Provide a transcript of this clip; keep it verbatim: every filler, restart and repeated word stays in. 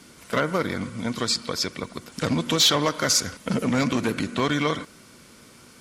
Într-adevăr, e într-o situație plăcută. Dar nu toți și-au luat case. În rândul debitorilor,